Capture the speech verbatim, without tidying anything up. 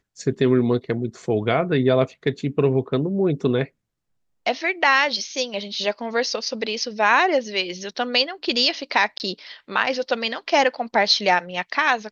Você tem uma irmã que é muito folgada e ela fica te provocando muito, né? É verdade, sim, a gente já conversou sobre isso várias vezes. Eu também não queria ficar aqui, mas eu também não quero compartilhar a minha casa